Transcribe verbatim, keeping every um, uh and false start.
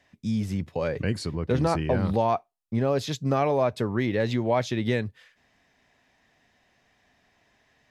easy play. Makes it look There's easy, not yeah. a lot, you know, it's just not a lot to read. As you watch it again,